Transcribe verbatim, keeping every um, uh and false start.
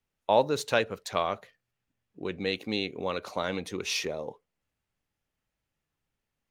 all this type of talk would make me want to climb into a shell.